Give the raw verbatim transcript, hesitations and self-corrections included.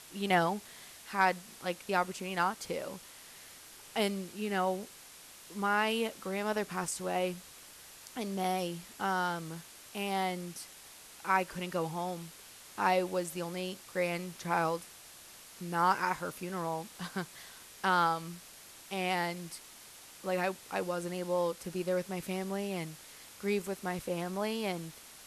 you know, had, like, the opportunity not to. And, you know, my grandmother passed away in May, um, and I couldn't go home. I was the only grandchild not at her funeral. um, and, like, I, I wasn't able to be there with my family and grieve with my family. And